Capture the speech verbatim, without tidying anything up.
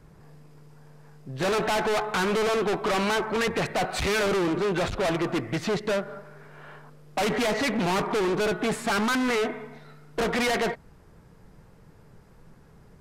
जनताको आन्दोलनको क्रममा कुनै त्यस्ता क्षणहरू हुन्छन् जसको अलिकति विशिष्ट ऐतिहासिक महत्त्व हुन्छ र ती सामान्य प्रक्रियाका